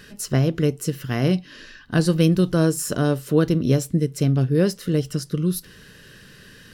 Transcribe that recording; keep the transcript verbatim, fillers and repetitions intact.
zwei Plätze frei. Also wenn du das äh, vor dem ersten Dezember hörst, vielleicht hast du Lust,